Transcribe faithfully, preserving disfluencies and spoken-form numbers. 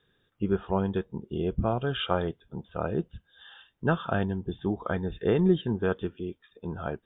Die befreundeten Ehepaare Scheidt und Seitz nach einem Besuch eines ähnlichen Werdewegs in Halb